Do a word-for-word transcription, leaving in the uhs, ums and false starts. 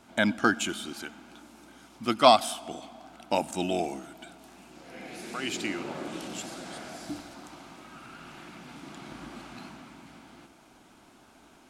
and purchases it. The gospel of the Lord. Praise to you, Lord.